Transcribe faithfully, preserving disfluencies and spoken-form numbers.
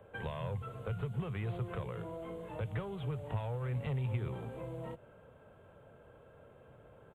Plow that's oblivious of color, that goes with power in any hue.